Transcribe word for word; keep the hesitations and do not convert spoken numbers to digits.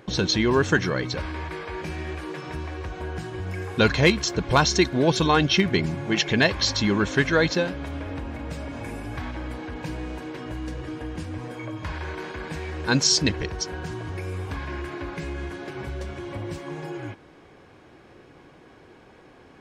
to your refrigerator. Locate the plastic waterline tubing which connects to your refrigerator and snip it.